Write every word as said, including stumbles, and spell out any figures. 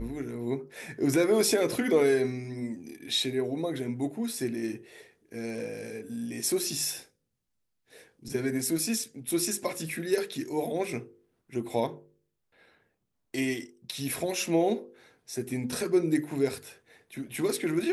J'avoue, j'avoue. Vous avez aussi un truc dans les, hum, chez les Roumains que j'aime beaucoup, c'est les, euh, les saucisses. Vous avez des saucisses, une saucisse particulière qui est orange, je crois, et qui, franchement, c'était une très bonne découverte. Tu, tu vois ce que je veux dire?